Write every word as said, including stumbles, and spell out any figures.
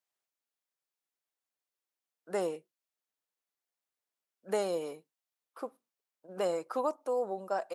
네. 네. 그 네. 그것도 뭔가